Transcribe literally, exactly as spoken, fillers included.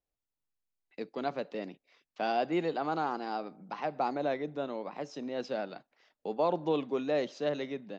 الكنافة التاني. فدي للأمانة أنا بحب أعملها جدا وبحس إن هي سهلة. وبرضه الجلاش سهل جدا.